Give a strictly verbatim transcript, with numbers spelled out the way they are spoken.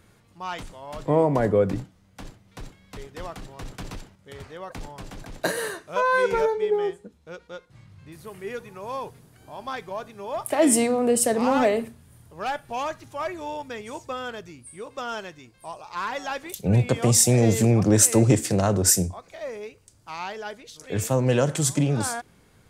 My God. Oh my God. Perdeu a conta. Perdeu a conta. Up me, up me, man. Up, up. Desumil de novo. Oh my God, de novo. Tadinho, vamos deixar ele morrer. Report for you, man. You banned. You banned. I live stream. Nunca pensei em ouvir um inglês tão refinado assim. Ok. I live stream. Ele fala melhor que os gringos.